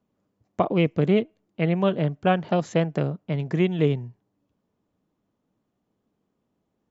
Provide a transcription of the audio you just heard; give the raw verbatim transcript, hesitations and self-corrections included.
Parkway Parade Animal and Plant Health Centre and Green Lane